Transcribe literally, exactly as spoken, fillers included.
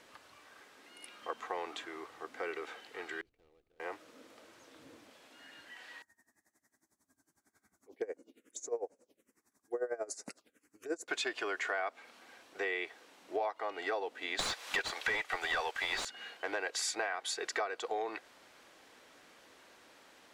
are prone to repetitive injury, kind of like I am. Okay, so whereas this particular trap, they walk on the yellow piece, get some bait from the yellow piece, and then it snaps. It's got its own